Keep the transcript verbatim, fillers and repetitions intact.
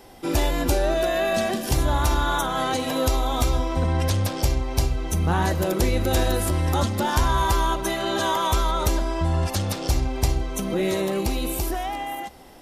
Remember Zion by the rivers of Babylon, where we